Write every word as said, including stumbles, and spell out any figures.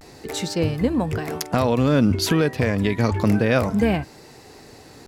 주제는 뭔가요? 아, 오늘은 술래태양 얘기할 건데요. 네.